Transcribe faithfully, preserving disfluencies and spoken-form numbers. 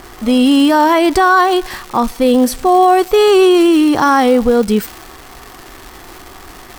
Thee I die, all things for thee I will defy.